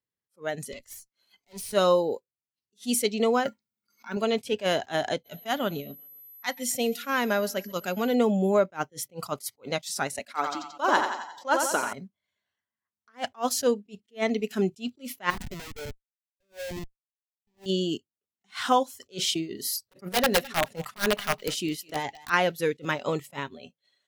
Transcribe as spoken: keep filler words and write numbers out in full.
forensics. And so he said, you know what? I'm going to take a, a, a bet on you. At the same time, I was like, look, I want to know more about this thing called sport and exercise psychology, but plus sign, I also began to become deeply fascinated in the health issues, preventative health and chronic health issues that I observed in my own family.